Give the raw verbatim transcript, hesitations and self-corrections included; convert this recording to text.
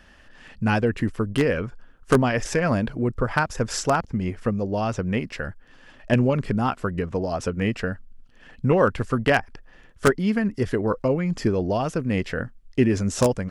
neither to forgive, for my assailant would perhaps have slapped me from the laws of nature, and one cannot forgive the laws of nature, nor to forget, for even if it were owing to the laws of nature, it is insulting